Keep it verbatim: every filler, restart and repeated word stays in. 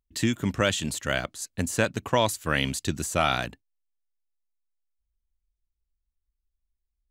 two compression straps and set the cross frames to the side.